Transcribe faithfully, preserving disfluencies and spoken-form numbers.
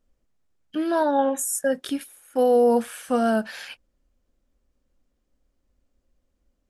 Nossa, que fofa.